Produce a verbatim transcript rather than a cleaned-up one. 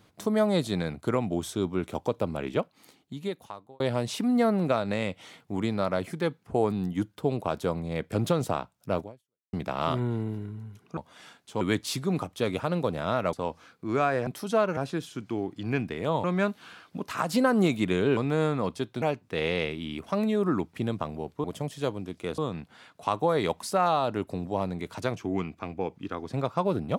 투명해지는 그런 모습을 겪었단 말이죠. 이게 과거에 한 십 년간의 우리나라 휴대폰 유통 과정의 변천사라고 할 수 있습니다. 음. 저 왜 지금 갑자기 하는 거냐라고 의아해 투자를 하실 수도 있는데요. 그러면 뭐 다 지난 얘기를 저는 어쨌든 할 때 이 확률을 높이는 방법은 청취자분들께서는 과거의 역사를 공부하는 게 가장 좋은 방법이라고 생각하거든요.